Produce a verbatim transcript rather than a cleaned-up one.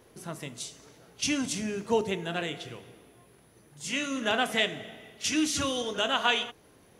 さんセンチ、きゅうじゅうごてんななゼロキロ、じゅうなな戦きゅう勝なな敗。